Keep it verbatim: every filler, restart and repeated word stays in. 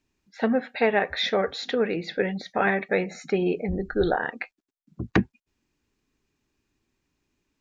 Some of Perac's short stories were inspired by his stay in the Gulag.